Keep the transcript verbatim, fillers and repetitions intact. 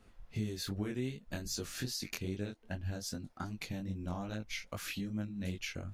He is witty and sophisticated and has an uncanny knowledge of human nature.